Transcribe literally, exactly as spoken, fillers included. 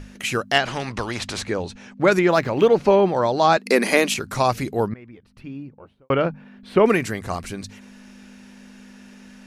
your at-home barista skills. Whether you like a little foam or a lot, enhance your coffee, or maybe it's tea or soda. So many drink options.